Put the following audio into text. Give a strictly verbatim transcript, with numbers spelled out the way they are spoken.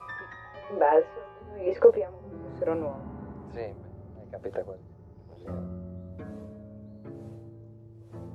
Beh, noi scopriamo che fossero nuovi. Sì, capita così.